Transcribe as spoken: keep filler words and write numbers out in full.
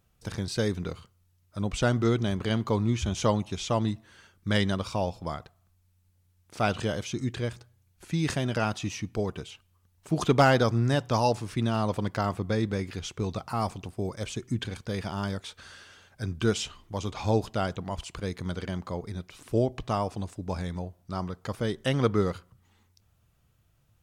in zeventig. En op zijn beurt neemt Remco nu zijn zoontje Sammy mee naar de Galgenwaard. vijftig jaar F C Utrecht, vier generaties supporters. Voeg erbij dat net de halve finale van de K N V B-beker gespeeld de avond ervoor F C Utrecht tegen Ajax. En dus was het hoog tijd om af te spreken met Remco in het voorportaal van de voetbalhemel, namelijk Café Engelenburg.